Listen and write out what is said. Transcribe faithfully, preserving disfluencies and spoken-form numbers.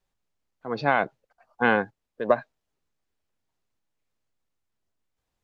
ธรรมชาติอ่าเป็นปะ